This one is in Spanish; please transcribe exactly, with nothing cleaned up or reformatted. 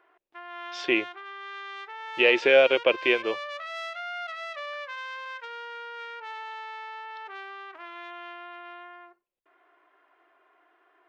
Sí. Y ahí se va repartiendo.